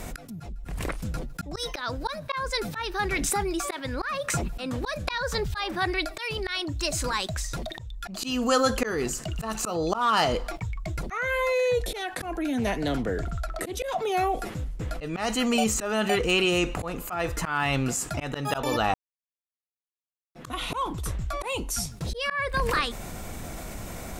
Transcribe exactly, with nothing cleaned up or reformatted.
We got one thousand five hundred seventy-seven likes and one thousand five hundred thirty-nine dislikes. Gee willikers, that's a lot. I can't comprehend that number. Could you help me out? Imagine me seven hundred eighty-eight point five times and then double that. That helped. Thanks. Here are the likes.